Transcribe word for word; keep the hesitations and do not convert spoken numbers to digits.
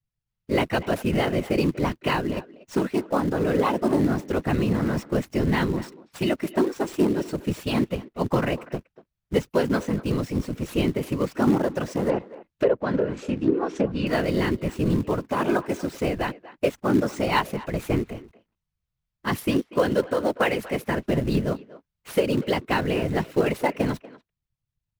La capacidad de ser implacable surge cuando a lo largo de nuestro camino nos cuestionamos si lo que estamos haciendo es suficiente o correcto. Después nos sentimos insuficientes y buscamos retroceder, pero cuando decidimos seguir adelante sin importar lo que suceda, es cuando se hace presente. Así, cuando todo parezca estar perdido, ser implacable es la fuerza que nos